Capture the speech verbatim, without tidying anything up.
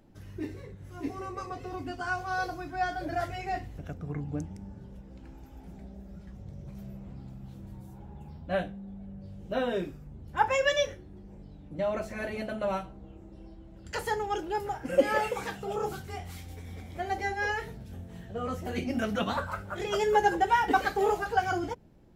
Ako naman maturog na tao nga, napuypuyatan, grabe ka. Nakaturog man. Nag! Nag! Apay ba ni? Nya oras ka rin ang damdama? Kasanong nga ma? Makaturog ka. Talaga nga. Ano oras ka rin ang damdama? Ringin madamdama, makaturog ka lang aruda.